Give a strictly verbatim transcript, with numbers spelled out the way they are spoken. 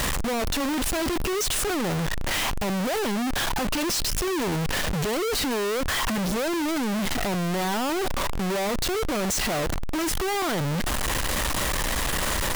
Walter would fight against four, and then against three, then two, and then one, and now Walter wants help with one.